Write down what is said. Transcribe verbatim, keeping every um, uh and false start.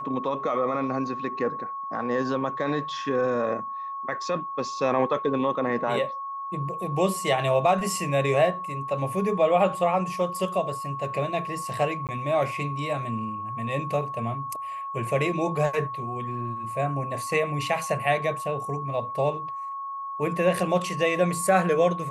كنت متوقع بأمانة إن هانز فليك يرجع، يعني إذا ما كانتش آه، مكسب، بس أنا متأكد إن هو كان هيتعادل. هي بص، يعني هو بعد السيناريوهات انت المفروض يبقى الواحد بصراحه عنده شويه ثقه، بس انت كمانك لسه خارج من مية وعشرين دقيقه من من انتر، تمام. والفريق مجهد والفهم والنفسيه مش احسن حاجه بسبب خروج من الابطال، وانت داخل ماتش زي ده مش سهل برضه.